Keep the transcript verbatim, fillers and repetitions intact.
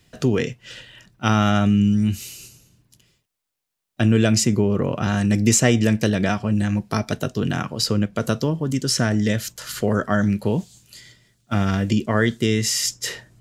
to eh. Um, ano lang siguro, uh, nag-decide lang talaga ako na magpapatato na ako. So nagpatato ako dito sa left forearm ko. Uh, the artist